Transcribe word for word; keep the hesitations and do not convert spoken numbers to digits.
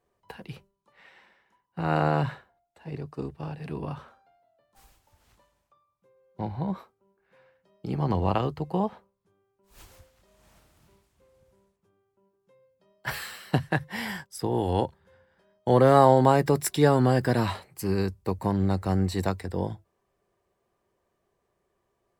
たり。あー、体力奪われるわ。おほ、今の笑うとこそう。俺はお前と付き合う前からずーっとこんな感じだけど。